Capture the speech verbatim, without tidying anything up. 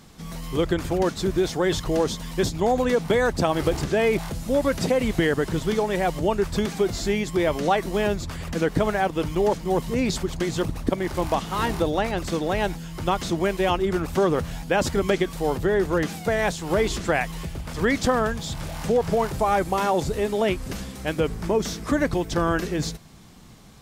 Looking forward to this race course. It's normally a bear, Tommy, but today more of a teddy bear because we only have one to two foot seas. We have light winds, and they're coming out of the north northeast, which means they're coming from behind the land, so the land knocks the wind down even further. That's going to make it for a very, very fast racetrack. Three turns, four point five miles in length, and the most critical turn is